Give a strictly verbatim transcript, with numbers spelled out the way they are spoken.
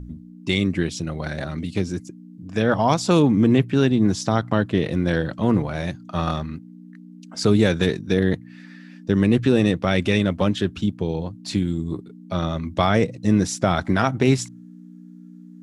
dangerous in a way, um, because it's they're also manipulating the stock market in their own way. Um, so yeah, they're they're they're manipulating it by getting a bunch of people to um, buy in the stock, not based